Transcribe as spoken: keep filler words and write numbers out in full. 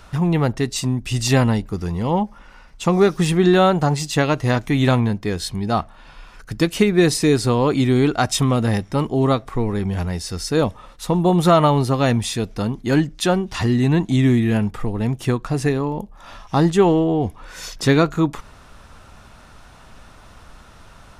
형님한테 진 빚이 하나 있거든요. 천구백구십일 년 당시 제가 대학교 일 학년 때였습니다. 그때 케이비에스에서 일요일 아침마다 했던 오락 프로그램이 하나 있었어요. 손범수 아나운서가 엠씨였던 열전 달리는 일요일이라는 프로그램 기억하세요? 알죠? 제가 그